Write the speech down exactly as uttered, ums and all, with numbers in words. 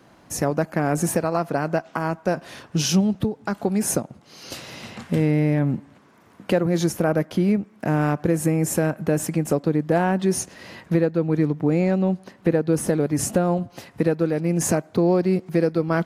da casa e será lavrada ata junto à comissão. É, quero registrar aqui a presença das seguintes autoridades: vereador Murilo Bueno, vereador Célio Aristão, vereador Leonine Sartori, vereador Marcos